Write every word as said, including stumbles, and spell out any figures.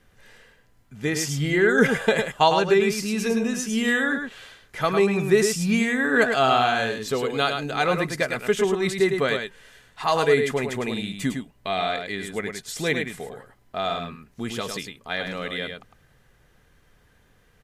This, this year, year holiday season this year, coming this year. Uh, so it not, I don't think it's got an official release date, but holiday twenty twenty-two uh, is what it's slated for. Um, we shall see. I have no idea.